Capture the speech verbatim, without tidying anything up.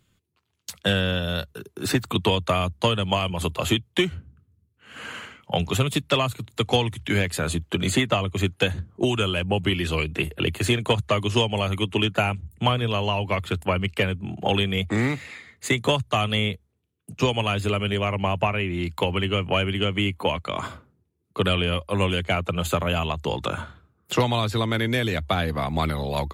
sitten kun tuota, toinen maailmansota syttyi, onko se nyt sitten laskettu, että kolmekymmentäyhdeksän syttyi, niin siitä alkoi sitten uudelleen mobilisointi. Eli siinä kohtaa, kun suomalaisen, kun tuli tämä Mainilan laukaukset vai mikä nyt oli, niin mm. siinä kohtaa niin suomalaisilla meni varmaan pari viikkoa, menikö, vai menikö viikkoakaan, kun ne oli jo, oli jo käytännössä rajalla tuolta. Suomalaisilla meni neljä päivää Mainilan